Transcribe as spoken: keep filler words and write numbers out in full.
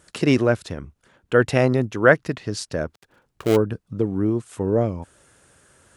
Kitty left him. D'Artagnan directed his steps toward the Rue Férou.